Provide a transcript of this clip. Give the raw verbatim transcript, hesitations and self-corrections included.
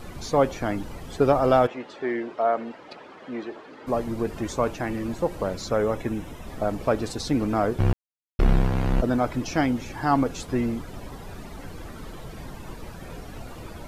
sidechain. So that allows you to um, use it like you would do sidechaining in software. So I can um, play just a single note, and then I can change how much the